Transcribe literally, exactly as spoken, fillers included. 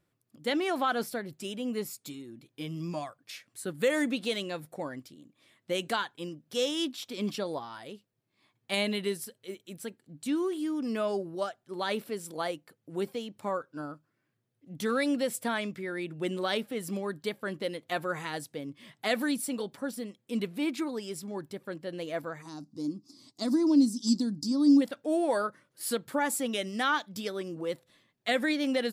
Demi Lovato started dating this dude in March, so very beginning of quarantine. They got engaged in July, and it is, it's like, do you know what life is like with a partner during this time period when life is more different than it ever has been? Every single person individually is more different than they ever have been. Everyone is either dealing with or suppressing and not dealing with everything that is